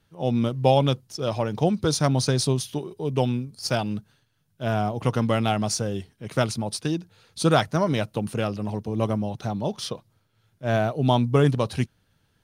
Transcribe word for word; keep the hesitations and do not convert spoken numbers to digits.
Om barnet har en kompis hemma hos sig så stå, och de sen eh, och klockan börjar närma sig kvällsmatstid, så räknar man med att de föräldrarna håller på att laga mat hemma också. Eh, och man börjar inte bara trycka